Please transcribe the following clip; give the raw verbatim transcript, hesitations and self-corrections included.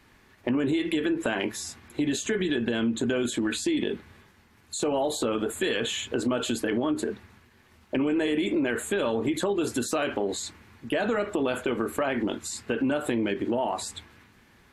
And when he had given thanks, he distributed them to those who were seated, so also the fish, as much as they wanted. And when they had eaten their fill, he told his disciples, "Gather up the leftover fragments, that nothing may be lost."